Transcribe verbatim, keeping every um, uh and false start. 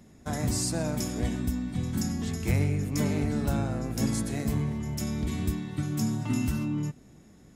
My suffering, she gave me love instead.